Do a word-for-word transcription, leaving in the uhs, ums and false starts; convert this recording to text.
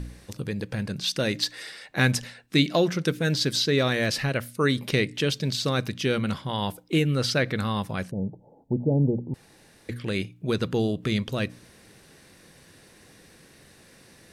of independent states. And the ultra-defensive C I S had a free kick just inside the German half in the second half, I think, which ended quickly with the ball being played